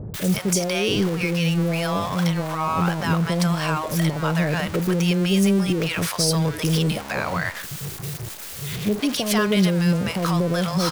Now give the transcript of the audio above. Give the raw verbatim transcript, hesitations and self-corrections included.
And today we are getting real and raw about mental health and motherhood with the amazingly beautiful soul Nikki Neubauer. Nikki founded a movement called Little